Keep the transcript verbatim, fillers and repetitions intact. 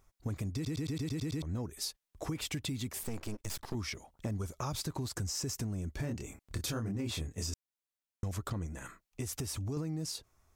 When conditions notice, quick strategic thinking is crucial, and with obstacles consistently impending, determination is overcoming them. It's this willingness